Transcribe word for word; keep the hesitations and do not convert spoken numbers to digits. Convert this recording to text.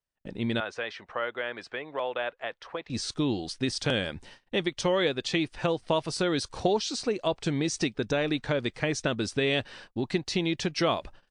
An immunisation program is being rolled out at twenty schools this term. In Victoria, the Chief Health Officer is cautiously optimistic the daily COVID case numbers there will continue to drop.